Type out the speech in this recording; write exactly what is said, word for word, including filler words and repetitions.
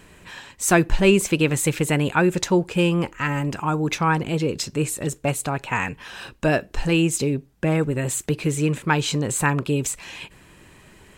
So please forgive us if there's any over talking, and I will try and edit this as best I can. But please do bear with us, because the information that Sam gives